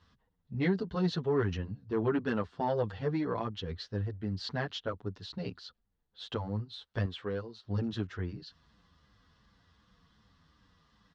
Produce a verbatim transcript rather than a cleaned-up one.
Near the place of origin, there would have been a fall of heavier objects that had been snatched up with the snakes. Stones, fence rails, limbs of trees.